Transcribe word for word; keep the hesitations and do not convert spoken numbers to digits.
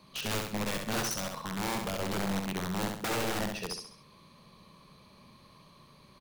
شاید مربی سرخانه برای مدیر عامل برایان چسکو